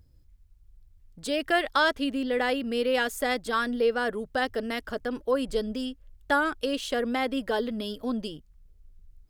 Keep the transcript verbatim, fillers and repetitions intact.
जेकर हाथी दी लड़ाई मेरे आस्सै जानलेवा रूपै कन्नै खत्म होई जंदी तां एह् शर्मै दी गल्ल नेईं होंदी।